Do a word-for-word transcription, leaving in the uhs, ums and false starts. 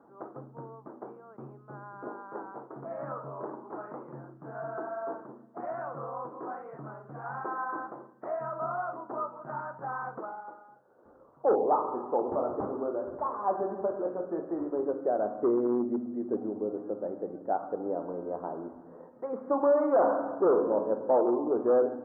sou do povo de Orimá. Eu louco vai Irançã, eu louco vai Iemanjá, eu louco o povo das águas. Olá pessoal do Palacete Umbanda, Casa de Pai Flecha, terceira irmã da Ceará, tem distrito de Umbanda, Santa Rita de Cássia, minha mãe, minha raiz. Bem, sou manhã, meu nome é Paulo Rogério.